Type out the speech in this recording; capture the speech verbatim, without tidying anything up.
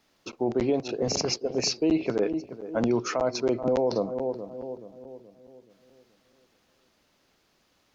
will begin to insistently speak of it, and you'll try to ignore them.